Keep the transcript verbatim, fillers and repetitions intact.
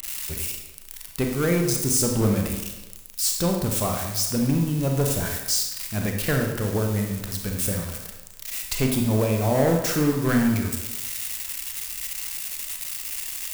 degrades the sublimity, stultifies the meaning of the facts and the character wherein it has been founded, taking away all true grandeur.